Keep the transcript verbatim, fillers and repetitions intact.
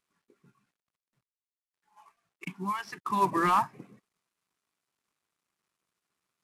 It was a cobra.